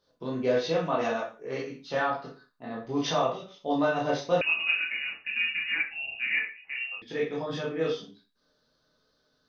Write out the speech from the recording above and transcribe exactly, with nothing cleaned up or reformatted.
Bunun gerçeği mi var yani? E, şey artık yani bu çağda online arkadaşlıklar sürekli konuşabiliyorsun.